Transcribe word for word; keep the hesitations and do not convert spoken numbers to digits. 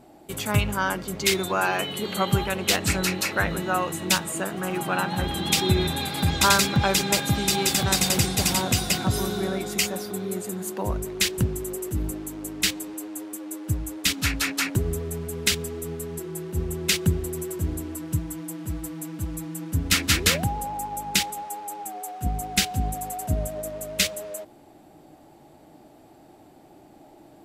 You train hard, you do the work, you're probably going to get some great results, and that's certainly what I'm hoping to do um, over the next few years, and I'm hoping to have a couple of really successful years in the sport.